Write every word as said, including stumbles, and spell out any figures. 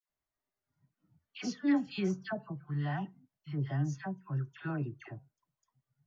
Es una fiesta popular de danza folclórica.